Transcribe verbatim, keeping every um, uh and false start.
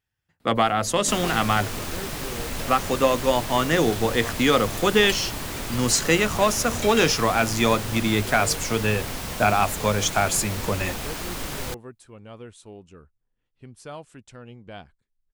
و بر اساس اون عمل کنه و خودآگاهانه و با اختیار خودش نسخه خاص خودش رو از یادگیری کسب شده در افکارش ترسیم کنه.